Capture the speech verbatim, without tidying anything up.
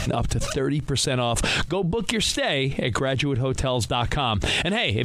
and up to thirty percent off. Go book your stay at graduate hotels dot com. And hey, if